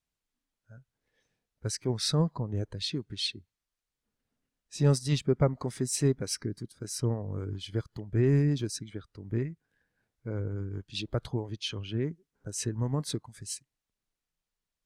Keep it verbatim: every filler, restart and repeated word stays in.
Hein? Parce qu'on sent qu'on est attaché au péché. Si on se dit, je ne peux pas me confesser parce que de toute façon, euh, je vais retomber, je sais que je vais retomber, euh, puis j'ai pas trop envie de changer, ben, c'est le moment de se confesser.